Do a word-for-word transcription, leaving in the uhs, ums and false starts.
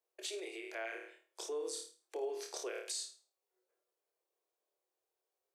Touching the heat pad, close both clips.